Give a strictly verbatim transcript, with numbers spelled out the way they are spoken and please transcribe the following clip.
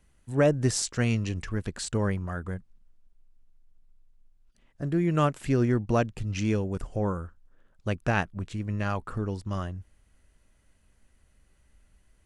read this strange and terrific story, Margaret? And do you not feel your blood congeal with horror, like that which even now curdles mine?